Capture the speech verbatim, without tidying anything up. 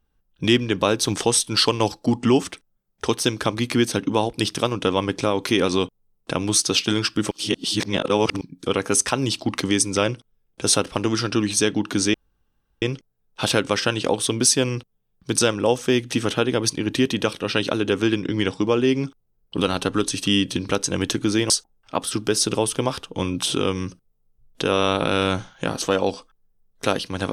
neben dem Ball zum Pfosten schon noch gut Luft. Trotzdem kam Gikiewicz halt überhaupt nicht dran und da war mir klar, okay, also da muss das Stellungsspiel von oder das kann nicht gut gewesen sein. Das hat Pantovic natürlich sehr gut gesehen. Hat halt wahrscheinlich auch so ein bisschen mit seinem Laufweg die Verteidiger ein bisschen irritiert. Die dachten wahrscheinlich alle, der will den irgendwie noch rüberlegen. Und dann hat er plötzlich die, den Platz in der Mitte gesehen. Das absolut Beste draus gemacht. Und ähm, da, äh, ja, es war ja auch, klar, ich meine,